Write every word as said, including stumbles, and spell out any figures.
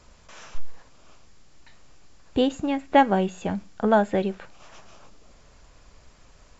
песня сдавайся лазарев